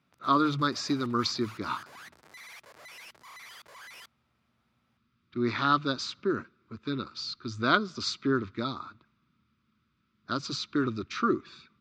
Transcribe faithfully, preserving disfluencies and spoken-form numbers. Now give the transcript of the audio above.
others might see the mercy of God? Do we have that spirit within us? Because that is the Spirit of God. That's the spirit of the truth.